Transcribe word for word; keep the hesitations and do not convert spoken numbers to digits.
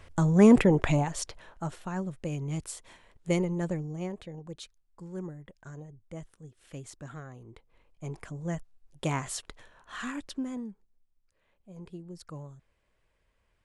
A lantern passed, a file of bayonets, then another lantern which glimmered on a deathly face behind, and Colette gasped, "Hartman!" and he was gone.